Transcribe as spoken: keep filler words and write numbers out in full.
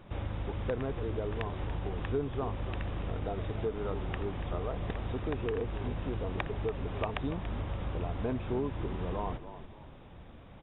pour permettre également aux jeunes gens euh, dans le secteur de l'agriculture du travail. Ce que j'ai expliqué dans le secteur de planting, c'est la même chose que nous allons avoir.